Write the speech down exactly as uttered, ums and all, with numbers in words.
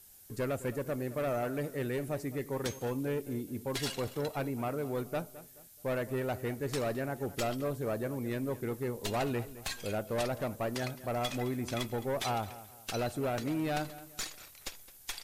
Ya la fecha también para darles el énfasis que corresponde y, y por supuesto animar de vuelta para que la gente se vayan acoplando, se vayan uniendo. Creo que vale, ¿verdad?, todas las campañas para movilizar un poco a, a la ciudadanía,